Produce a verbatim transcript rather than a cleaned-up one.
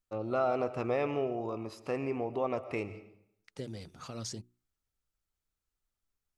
لا انا تمام ومستني موضوعنا التاني. تمام خلاص.